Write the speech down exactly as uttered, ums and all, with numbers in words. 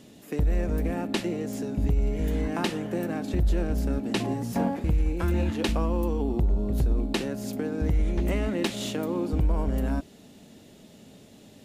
If it ever got this severe, I think that I should just up and disappear. I need you oh so desperately, and it shows the moment I